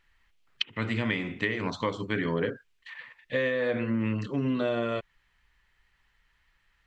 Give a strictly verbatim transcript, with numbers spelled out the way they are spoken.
praticamente, in una scuola superiore, ehm, un,